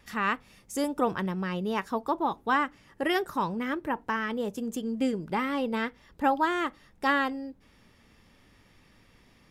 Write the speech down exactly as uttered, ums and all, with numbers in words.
ค่ะซึ่งกรมอนามัยเนี่ยเขาก็บอกว่าเรื่องของน้ำประปาเนี่ยจริงๆดื่มได้นะเพราะว่าการ